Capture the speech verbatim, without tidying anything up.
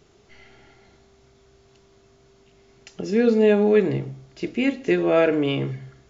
Звездные войны. Теперь ты в армии.